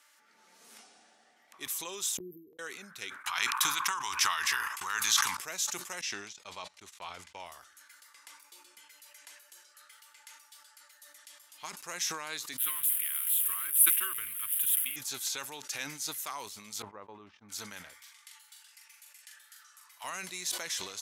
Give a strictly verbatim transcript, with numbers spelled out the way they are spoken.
It flows through the air intake pipe to the turbocharger, where it is compressed to pressures of up to five bar. Hot pressurized exhaust gas drives the turbine up to speeds of several tens of thousands of revolutions a minute. R and D specialists